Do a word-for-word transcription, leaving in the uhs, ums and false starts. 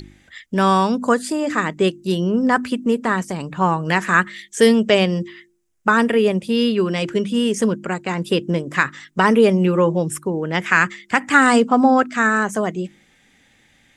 น้องโคชชี่ค่ะเด็กหญิงณภิษณิตาแสงทองนะคะซึ่งเป็นบ้านเรียนที่อยู่ในพื้นที่สมุทรปราการเขตหนึ่งค่ะบ้านเรียนยูโรโฮมสคูลนะคะทักทายพ่อโมดค่ะสวัสดี